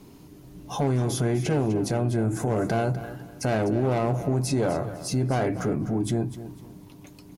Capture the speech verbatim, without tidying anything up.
后又随镇武将军傅尔丹在乌兰呼济尔击败准部军。